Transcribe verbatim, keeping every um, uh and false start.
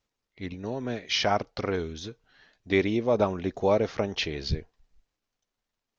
Il nome "chartreuse" deriva da un liquore francese.